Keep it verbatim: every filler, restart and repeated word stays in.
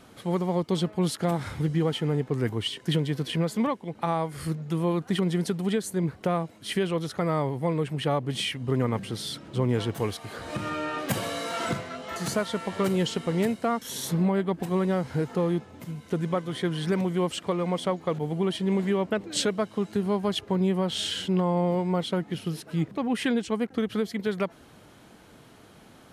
Spowodowało to, że Polska wybiła się na niepodległość w tysiąc dziewięćset osiemnastym roku, a w tysiąc dziewięćset dwudziestym ta świeżo odzyskana wolność musiała być broniona przez żołnierzy polskich. Starsze pokolenie jeszcze pamięta. Z mojego pokolenia to wtedy bardzo się źle mówiło w szkole o marszałku, albo w ogóle się nie mówiło. Trzeba kultywować, ponieważ no, marszałek Piłsudski to był silny człowiek, który przede wszystkim też dla